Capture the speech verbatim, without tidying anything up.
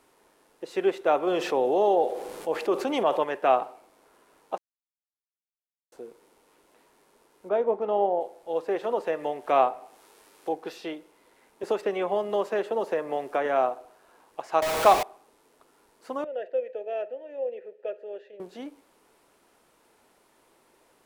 記した文章を一つにまとめた。外国の聖書の専門家、牧師、そして日本の聖書の専門家や作家、そのような人々がどのように復活を信じ、